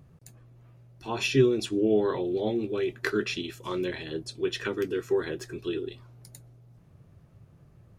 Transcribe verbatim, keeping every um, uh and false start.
Postulants wore a long white kerchief on their heads, which covered their foreheads completely.